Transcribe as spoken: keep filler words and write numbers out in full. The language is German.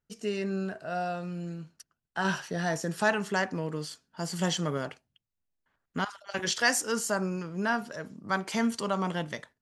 den, ähm, ach, wie heißt den Fight-and-Flight-Modus. Hast du vielleicht schon mal gehört. Ne? Wenn man gestresst ist, dann, ne, man kämpft oder man rennt weg.